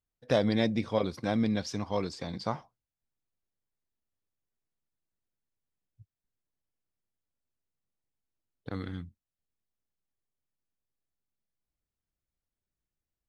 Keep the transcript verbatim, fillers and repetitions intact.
التأمينات دي خالص نأمن نفسنا خالص يعني، صح؟ تمام.